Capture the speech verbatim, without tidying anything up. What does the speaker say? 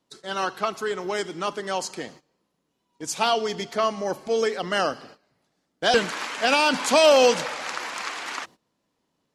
in our country in a way that nothing else can. It's how we become more fully American. That, and I'm told